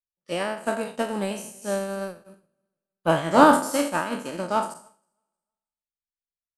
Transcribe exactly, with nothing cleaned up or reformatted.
فبيحتاجوا ناس فهتعرف تسافر عادي، أنت هتعرف